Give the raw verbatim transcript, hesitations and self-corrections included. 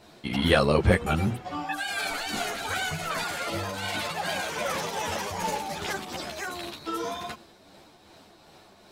Yellow Pikmin.